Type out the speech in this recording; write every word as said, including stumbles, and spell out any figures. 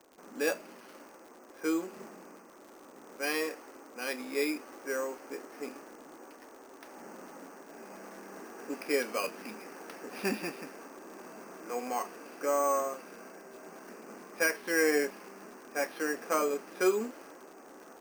Lip, two, Van, ninety-eight, zero, fifteen. Who cares about teeth? No mark. Uh, texture is texture and color two.